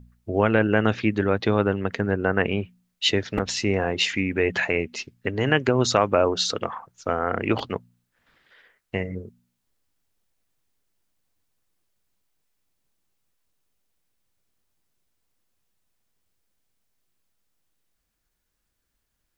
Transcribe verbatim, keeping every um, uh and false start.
ولا اللي انا فيه دلوقتي هو ده المكان اللي انا ايه شايف نفسي عايش فيه بقية حياتي، لان هنا الجو صعب اوي الصراحة فيخنق يعني.